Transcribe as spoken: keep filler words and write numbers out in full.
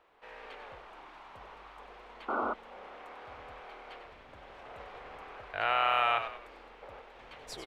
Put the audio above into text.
Ah, zu